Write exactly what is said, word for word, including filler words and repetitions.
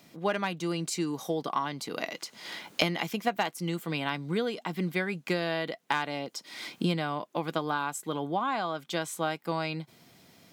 what am I doing to hold on to it? And I think that that's new for me. And I'm really, I've been very good at it, you know, over the last little while of just like going,